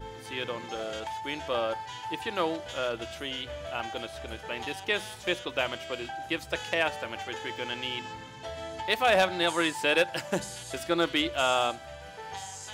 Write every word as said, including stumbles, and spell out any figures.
see it on the screen, but if you know uh, the tree, I'm gonna, gonna explain. This gives physical damage, but it gives the chaos damage, which we're gonna need. If I haven't already said it, it's gonna be uh,